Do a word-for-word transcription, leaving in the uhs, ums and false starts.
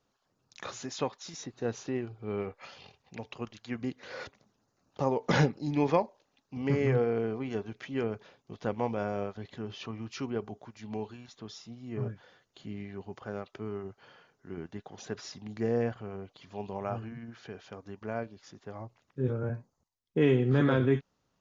Quand c'est sorti, c'était assez, euh, entre guillemets, pardon, innovant. Mais Mhm. euh, oui, euh, depuis, euh, notamment bah, avec euh, sur YouTube, il y a beaucoup d'humoristes aussi euh, Ouais. qui reprennent un peu le- des concepts similaires, euh, qui vont dans la Ouais. rue, faire, faire des blagues, et cetera. C'est vrai. Et même avec